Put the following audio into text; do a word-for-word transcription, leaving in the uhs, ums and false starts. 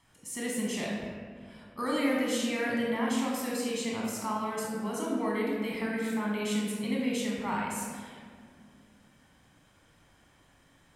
Citizenship. Earlier this year, the National Association of Scholars was awarded the Heritage Foundation's Innovation Prize